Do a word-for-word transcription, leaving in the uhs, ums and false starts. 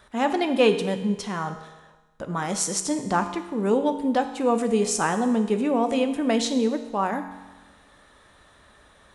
I have an engagement in town, but my assistant, Doctor Carew, will conduct you over the asylum and give you all the information you require.